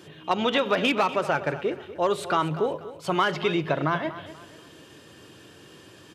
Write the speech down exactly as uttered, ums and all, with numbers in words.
अब मुझे वही वापस आकर के और उस काम को समाज के लिए करना है।